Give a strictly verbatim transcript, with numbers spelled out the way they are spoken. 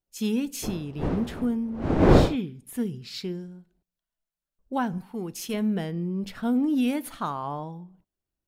节起临春是最奢，万户千门成野草，